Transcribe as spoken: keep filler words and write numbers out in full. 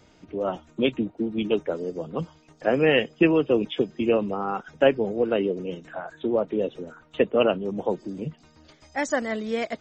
သူကမိတူကူးပြီးလောက်တာပဲပေါ့နော်ဒါပေမဲ့စစ်ဖို့စုံချုပ်ပြီးတော့မှတိုက်ပုံဝတ်လိုက်ရုံနဲ့ဒါအစိုးရတရားဆိုတာဖြစ်သွားတာမျိုးမဟုတ်ဘူးလေ S N L ရဲ့